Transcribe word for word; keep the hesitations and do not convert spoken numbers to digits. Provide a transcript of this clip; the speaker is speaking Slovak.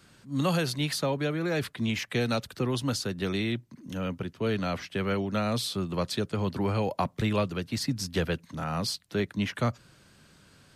Mnohé z nich sa objavili aj v knižke, nad ktorú sme sedeli pri tvojej návšteve u nás dvadsiateho druhého apríla dvetisícdevätnásť. To je knižka